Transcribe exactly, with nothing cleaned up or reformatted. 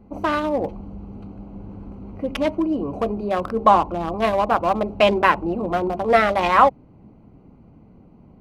เศร้าคือแค่ผู้หญิงคนเดียวคือบอกแล้วไงว่าแบบว่ามันเป็นแบบนี้ของมันมาตั้งนานแล้ว